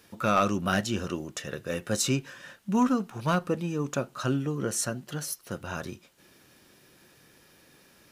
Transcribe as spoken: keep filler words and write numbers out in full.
का अरू माझीहरू उठेर गएपछि बुढो भूमा पनि एउटा खल्लो र सन्त्रस्त भारी